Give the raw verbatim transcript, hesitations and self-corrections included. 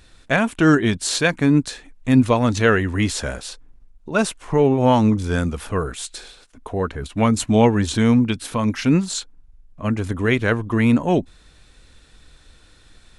After its second involuntary recess, less prolonged than the first, the court has once more resumed its functions under the great evergreen oak.